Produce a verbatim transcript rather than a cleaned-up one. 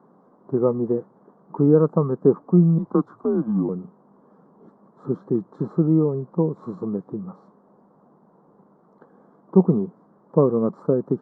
手紙で悔い改めて福音にと仕えるように、そして一致するようにと進めています。特にパウロが伝えてき